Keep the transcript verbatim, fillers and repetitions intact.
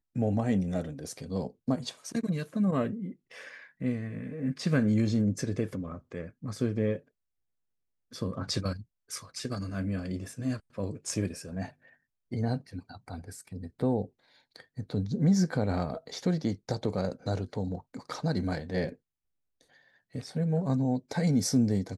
もう前になるんですけど、まあ、一番最後にやったのは、いえー千葉に友人に連れてってもらって、まあ、それで、そう、あ、千葉、そう、千葉の波はいいですね。やっぱ強いですよね。いいなっていうのがあったんですけれど、えっと、自ら一人で行ったとかなるともうかなり前で、え、それもあの、タイに住んでいた